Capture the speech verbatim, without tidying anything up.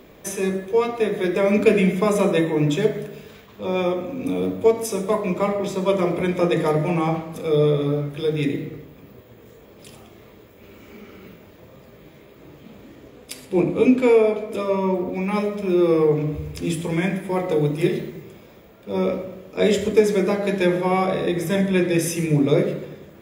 Se poate vedea încă din faza de concept, pot să fac un calcul să văd amprenta de carbon a clădirii. Bun, încă un alt instrument foarte util. Aici puteți vedea câteva exemple de simulări